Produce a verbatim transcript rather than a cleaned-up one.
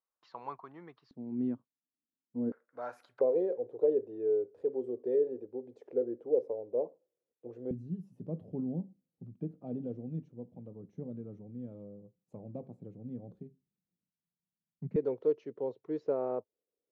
qui sont moins connus, mais qui sont meilleurs. Ouais. Bah, à ce qui paraît, en tout cas, il y a des euh, très beaux hôtels et des beaux beach clubs et tout à Saranda. Donc je me dis, si c'est pas trop loin, on peut peut-être aller la journée, tu vois, prendre la voiture, aller la journée à Saranda, passer la journée et rentrer. Ok, donc toi, tu penses plus à